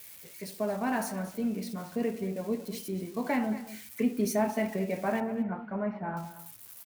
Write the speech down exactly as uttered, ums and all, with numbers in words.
kes pole varasemalt Inglismaa kõrgliiga vutistiili kogenud, Briti saartel kõige paremini hakkama ei saa.